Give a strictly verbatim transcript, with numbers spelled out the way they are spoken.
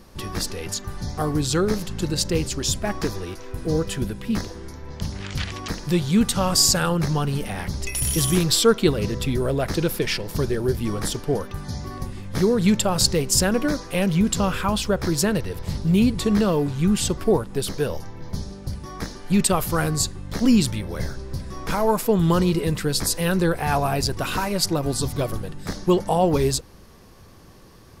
to the states are reserved to the states respectively or to the people. The Utah Sound Money Act is being circulated to your elected official for their review and support. Your Utah State Senator and Utah House Representative need to know you support this bill. Utah friends, please beware. Powerful moneyed interests and their allies at the highest levels of government will always